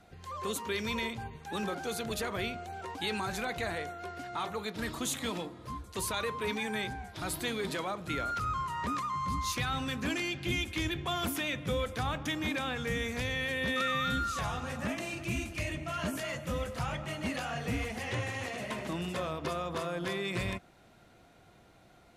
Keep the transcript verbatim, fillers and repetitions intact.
तो उस प्रेमी ने उन भक्तों से पूछा, भाई ये माजरा क्या है, आप लोग इतने खुश क्यों हो? तो सारे प्रेमियों ने हंसते हुए जवाब दिया, श्याम धनी की कृपा से तो ठाठ निराले हैं, श्याम धनी की कृपा से तो ठाठ निराले हैं, हम बाबा वाले हैं।